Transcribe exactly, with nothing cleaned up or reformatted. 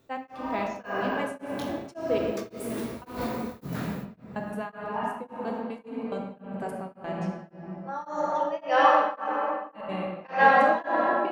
Tá aqui perto também, mas deixa eu ver. WhatsApp, circula de vez em quando, pra não dar saudade. Nossa, que legal! É. Cada um